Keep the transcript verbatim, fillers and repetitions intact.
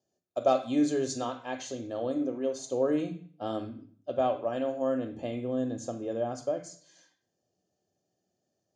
about users not actually knowing the real story um, about rhino horn and pangolin and some of the other aspects.